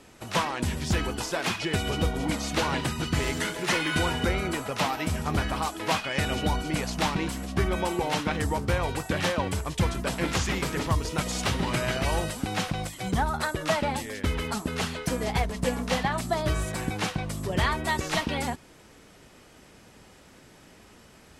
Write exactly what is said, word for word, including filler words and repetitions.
You say what the savage is, but look who eats swine. The pig, there's only one vein in the body. I'm at the hot rocker and I want me a Swanee. Bring them along, I hear a bell, what the hell? I'm tortured the M C, they promise not to swell. No, I'm ready, yeah. uh, to the everything that I'll face. When I'm not checking.